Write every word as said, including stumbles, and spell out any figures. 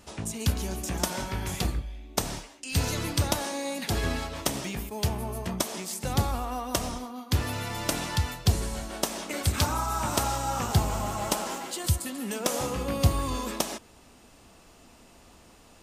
Take your time, ease your mind before you start. It's hard just to know.